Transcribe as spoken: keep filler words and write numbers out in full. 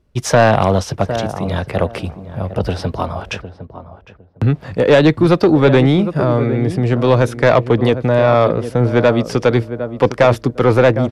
více, ale dá se pak říct i nějaké roky, jo, protože jsem plánovač. Mhm. Já děkuji za to uvedení. Myslím, že bylo hezké a podnětné a jsem zvědavý, co tady v podcastu prozradíte.